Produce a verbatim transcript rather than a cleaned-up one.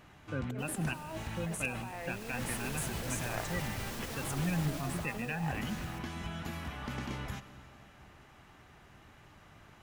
เติมลักษณะเพิ่มเติมจากการเป็นร้านอาหารธรรมดาเช่นจะทำให้มันมีความพิเศษในด้านไหน